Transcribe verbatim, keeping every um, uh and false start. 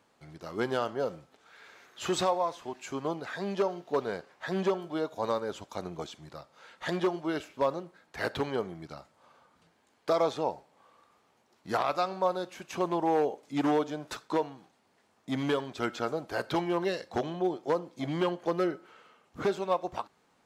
입니다. 왜냐하면 수사와 소추는 행정권의, 행정부의 권한에 속하는 것입니다. 행정부의 수반은 대통령입니다. 따라서 야당만의 추천으로 이루어진 특검 임명 절차는 대통령의 공무원 임명권을 훼손하고 박